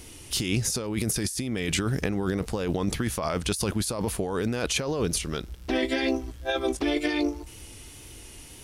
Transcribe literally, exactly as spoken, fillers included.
key. So we can say C major, and we're going to play one, three, five, just like we saw before in that cello instrument. Speaking, Evan speaking.